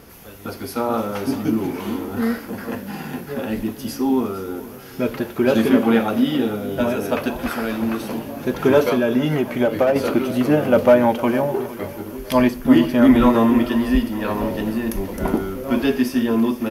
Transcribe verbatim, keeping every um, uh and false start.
Parce que ça, c'est de l'eau. Euh, avec des petits seaux, euh, bah, peut-être que là, c'est fait pour les radis. Euh, ah, ça sera peut-être plus sur la ligne de son. Peut-être que là, c'est la ligne et puis la paille, ce que tu disais, la paille entre les ronds. Dans les oui, oui, mais là, on est en non mécanisé, itinéraire non mécanisé. Donc euh, peut-être essayer un autre